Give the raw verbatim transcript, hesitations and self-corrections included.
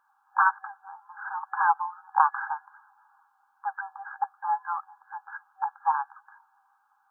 After the initial cavalry action, the British Imperial Infantry advanced.